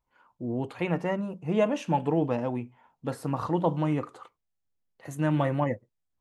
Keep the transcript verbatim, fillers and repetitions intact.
وطحينة تاني هي مش مضروبة أوي، بس مخلوطة بمَيّة أكتر، تحس إن هي مَيمَية.